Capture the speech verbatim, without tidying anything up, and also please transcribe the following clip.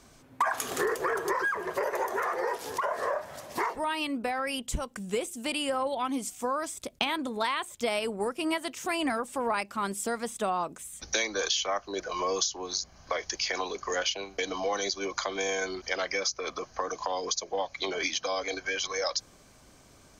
Brian Berry took this video on his first and last day working as a trainer for Rycon service dogs. The thing that shocked me the most was like the kennel aggression. In the mornings we would come in, and I guess the, the protocol was to walk, you know, each dog individually out.